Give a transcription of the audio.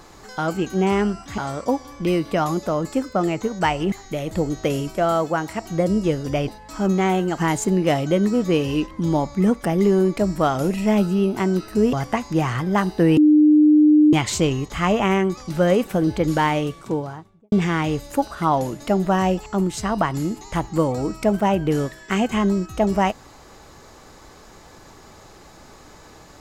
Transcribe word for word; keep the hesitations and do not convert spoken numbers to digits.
Ở Việt Nam, ở Úc đều chọn tổ chức vào ngày thứ Bảy để thuận tiện cho quan khách đến dự đây. Hôm nay Ngọc Hà xin gửi đến quý vị một lớp cải lương trong vở Ra Duyên Anh Cưới của tác giả Lam Tuyền, nhạc sĩ Thái An với phần trình bày của danh hài Phúc Hậu trong vai ông Sáu Bảnh, Thạch Vũ trong vai Được, Ái Thanh trong vai